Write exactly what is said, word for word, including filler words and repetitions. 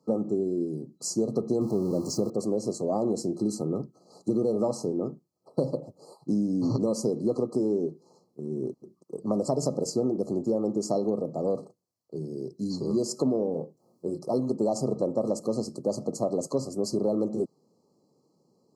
durante cierto tiempo, durante ciertos meses o años incluso, ¿no? Yo duré doce, ¿no? Y no sé, yo creo que eh, manejar esa presión definitivamente es algo retador. Eh, y, sí. y es como eh, algo que te hace replantar las cosas y que te hace pensar las cosas, ¿no? Si realmente